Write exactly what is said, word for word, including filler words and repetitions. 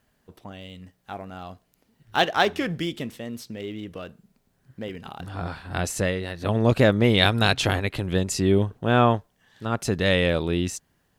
plane. I don't know. I I could be convinced maybe, but maybe not. Uh, I say, don't look at me. I'm not trying to convince you. Well, not today at least.